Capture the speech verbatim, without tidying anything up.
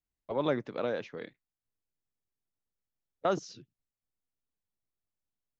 آه والله بتبقى رايقه شويه. بس